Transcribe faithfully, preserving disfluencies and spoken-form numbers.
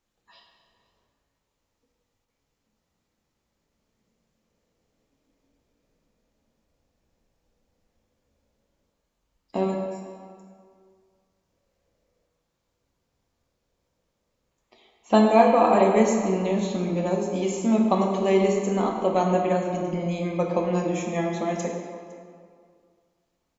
Evet. Sen galiba arabesk dinliyorsun biraz. İyisi mi bana playlistini atla ben de biraz bir dinleyeyim. Bakalım ne düşünüyorum sonra tekrar.